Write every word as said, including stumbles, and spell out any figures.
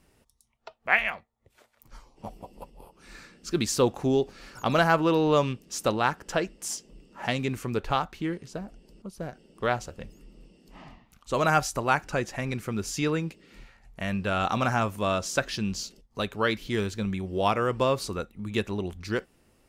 Bam! It's gonna be so cool. I'm gonna have little um stalactites hanging from the top here. Is that what's that? Grass, I think. So I'm gonna have stalactites hanging from the ceiling, and uh, I'm gonna have uh, sections like right here. There's gonna be water above, so that we get the little drip